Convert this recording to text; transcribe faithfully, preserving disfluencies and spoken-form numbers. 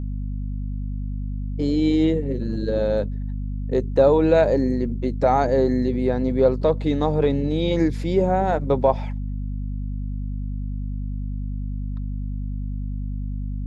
ايه ال- الدولة اللي بتاع اللي بي- يعني بيلتقي نهر النيل فيها ببحر؟